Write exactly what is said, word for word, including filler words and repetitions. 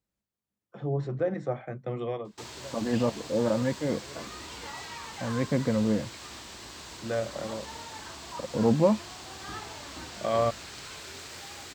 هو صدقني صح، انت مش غلط، بس لا طب ايه مش بقى؟ مش في أمريكا أمريكا الشمالية. أمريكا الجنوبية. لا لا. أوروبا. اه.